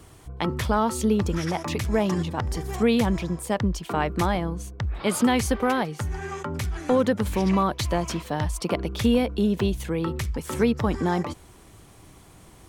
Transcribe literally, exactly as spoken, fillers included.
and class-leading electric range of up to three hundred seventy-five miles, it's no surprise. Order before March thirty-first to get the Kia E V three with three point nine percent